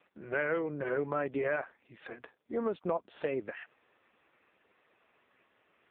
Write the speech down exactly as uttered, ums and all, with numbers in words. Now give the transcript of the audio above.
"No, no, my dear," he said. "You must not say that."